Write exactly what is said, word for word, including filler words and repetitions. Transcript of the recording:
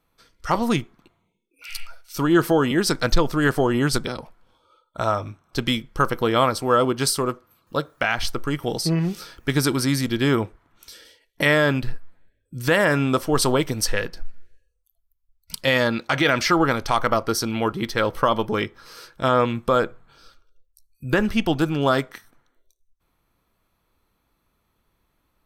probably three or four years until three or four years ago. Um, to be perfectly honest, where I would just sort of like bash the prequels mm-hmm. because it was easy to do. And then The Force Awakens hit. And again, I'm sure we're going to talk about this in more detail probably. Um, but then people didn't like